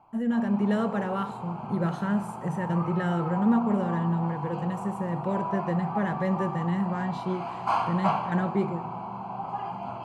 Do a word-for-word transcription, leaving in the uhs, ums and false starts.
de un acantilado para abajo y bajás ese acantilado, pero no me acuerdo ahora el nombre, pero tenés ese deporte, tenés parapente, tenés bungee, tenés canopy.